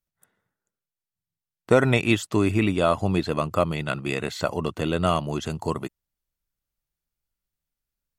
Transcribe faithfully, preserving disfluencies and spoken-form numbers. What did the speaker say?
Törni istui hiljaa humisevan kaminan vieressä odotellen aamuisen korvi.